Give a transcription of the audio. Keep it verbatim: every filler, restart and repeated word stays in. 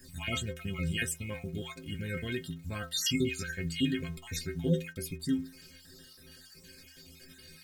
важно понимать, я снимал год, и мои ролики вообще не заходили. Вот прошлый год я посвятил